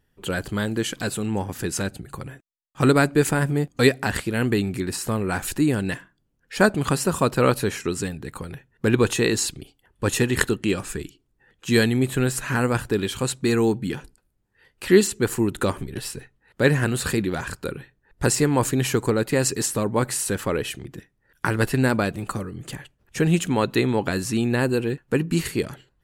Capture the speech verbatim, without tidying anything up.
قدرتمندش از اون محافظت میکنن. حالا باید بفهمه آیا اخیراً به انگلستان رفته یا نه. شاید میخواسته خاطراتش رو زنده کنه، ولی با چه اسمی؟ با چه ریخت و قیافه‌ای؟ جیانی میتونست هر وقت دلش خواست بره و بیاد. کریس به فرودگاه میرسه، ولی هنوز خیلی وقت داره. پس یه مافین شکلاتی از استارباکس سفارش میده. البته نباید این کارو میکرد، چون هیچ ماده مغذی نداره، ولی بی خیال.